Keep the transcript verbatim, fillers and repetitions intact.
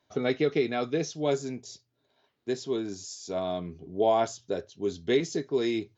And like, okay, now this wasn't, this was um, Wasp that was basically